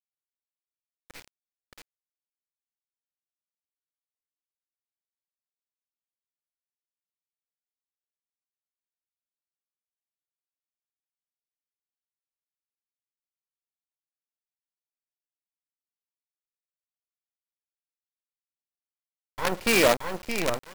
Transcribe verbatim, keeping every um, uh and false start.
Anch'io, anch'io,